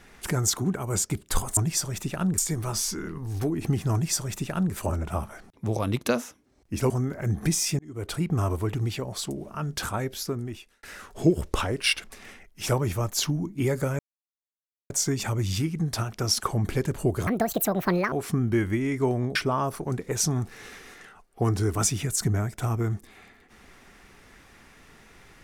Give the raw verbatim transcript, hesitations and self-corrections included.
ganz gut, aber es gibt trotzdem nicht so richtig trotzdem was, wo ich mich noch nicht so richtig angefreundet habe. Woran liegt das? Ich glaube, ein bisschen übertrieben habe, weil du mich ja auch so antreibst und mich hochpeitscht. Ich glaube, ich war zu ehrgeizig. Ich habe jeden Tag das komplette Programm durchgezogen von Laufen, Bewegung, Schlaf und Essen. Und was ich jetzt gemerkt habe,